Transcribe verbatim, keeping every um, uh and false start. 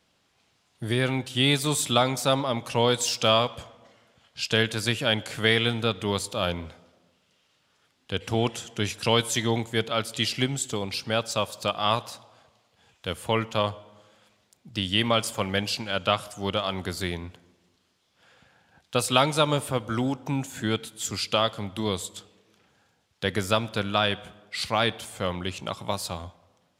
Während Jesus langsam am Kreuz starb, stellte sich ein quälender Durst ein. Der Tod durch Kreuzigung wird als die schlimmste und schmerzhaftste Art der Folter, die jemals von Menschen erdacht wurde, angesehen. Das langsame Verbluten führt zu starkem Durst. Der gesamte Leib schreit förmlich nach Wasser.